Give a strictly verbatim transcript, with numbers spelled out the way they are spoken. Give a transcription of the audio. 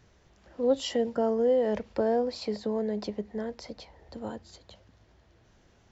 лучшие голы рпл сезона девятнадцать двадцать